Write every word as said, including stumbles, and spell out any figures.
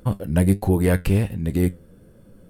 na gĩkuũ gĩake nĩ